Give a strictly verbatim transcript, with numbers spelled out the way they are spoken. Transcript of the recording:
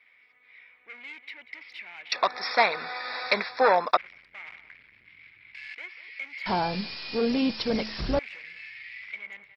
will lead to a discharge of the same in form of a spark. This in turn will lead to an explosion